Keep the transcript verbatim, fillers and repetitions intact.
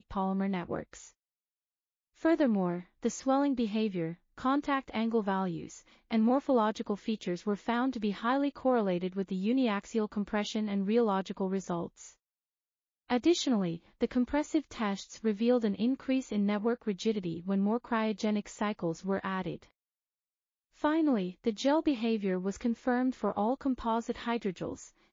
polymer networks. Furthermore, the swelling behavior, contact angle values, and morphological features were found to be highly correlated with the uniaxial compression and rheological results. Additionally, the compressive tests revealed an increase in network rigidity when more cryogenic cycles were added. Finally, the gel behavior was confirmed for all composite hydrogels,